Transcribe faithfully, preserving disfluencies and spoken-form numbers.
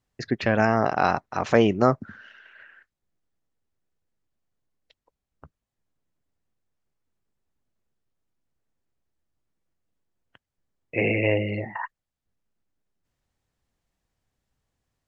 escuchar a, a, a Fate, ¿no? Eh,